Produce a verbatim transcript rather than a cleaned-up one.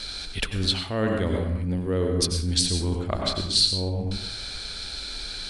It was hard going in the roads of Mister Wilcox's soul.